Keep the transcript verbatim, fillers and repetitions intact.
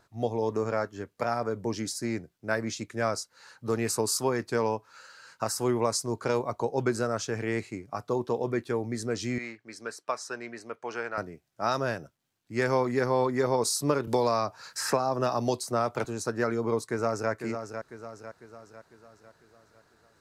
mohlo odohrať, že práve Boží syn, najvyšší kňaz, doniesol svoje telo a svoju vlastnú krv ako obeť za naše hriechy. A touto obeťou my sme živí, my sme spasení, my sme požehnaní. Amen. Jeho, jeho, jeho smrť bola slávna a mocná, pretože sa diali obrovské zázraky. zázraky, zázraky, zázraky, zázraky, zázraky.